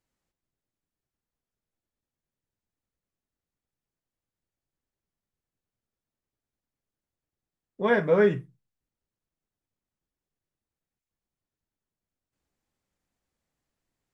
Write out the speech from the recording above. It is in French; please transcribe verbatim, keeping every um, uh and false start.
Ouais, bah oui.